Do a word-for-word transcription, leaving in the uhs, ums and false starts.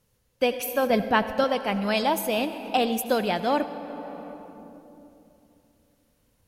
Texto del Pacto de Cañuelas en El Historiador.